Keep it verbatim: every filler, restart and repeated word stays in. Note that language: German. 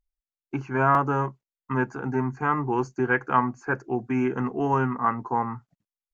Ich werde mit dem Fernbus direkt am Z O B in Ulm ankommen.